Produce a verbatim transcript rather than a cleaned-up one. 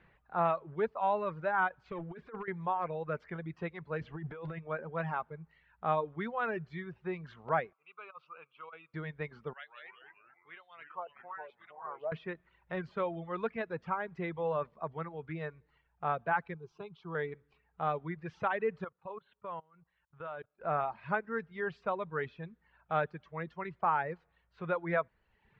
uh, with all of that, so with the remodel that's going to be taking place, rebuilding what what happened, uh, we want to do things right. Anybody else enjoy doing things the right way? We don't want to cut corners. We don't want to rush it. And so when we're looking at the timetable of, of when it will be in uh, back in the sanctuary, uh, we've decided to postpone the uh, hundredth year celebration uh, to twenty twenty-five so that we have